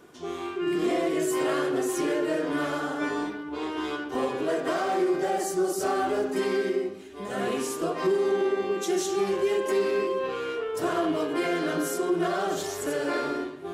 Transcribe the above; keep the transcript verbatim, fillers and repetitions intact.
Gdje je strana sjeverna, pogledaju desno sada ti, na istoku ćeš vidjeti, tamo gdje nam su naš cel.